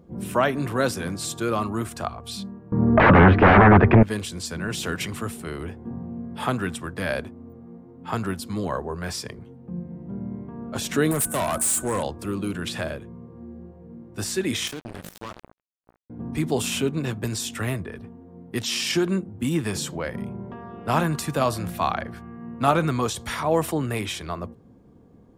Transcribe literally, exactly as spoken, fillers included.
Frightened residents stood on rooftops. Others gathered at the convention center searching for food. Hundreds were dead. Hundreds more were missing. A string of thoughts swirled through Luter's head. The city shouldn't have flooded. People shouldn't have been stranded. It shouldn't be this way. Not in two thousand five. Not in the most powerful nation on the